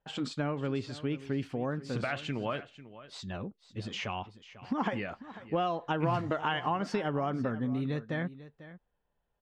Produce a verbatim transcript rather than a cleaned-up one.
Sebastian Snow released this week, three four. And Sebastian what? Snow? Is it Shaw? Yeah. Well, I Roddenberry, I honestly, I Roddenberry needed it there.